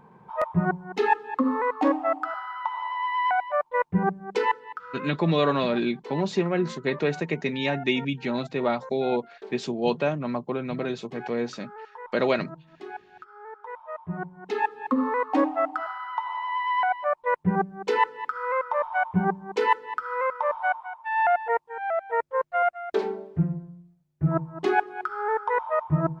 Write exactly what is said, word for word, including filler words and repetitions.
No Comodoro, no. El- ¿cómo se llama el sujeto este que tenía David Jones debajo de su bota? No me acuerdo el nombre del sujeto ese. Pero bueno,